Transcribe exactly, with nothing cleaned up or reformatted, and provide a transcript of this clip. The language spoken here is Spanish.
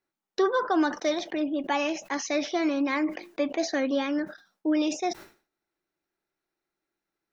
Tuvo como actores principales a Sergio Renán, Pepe Soriano, Ulises Fernández y Manuel González.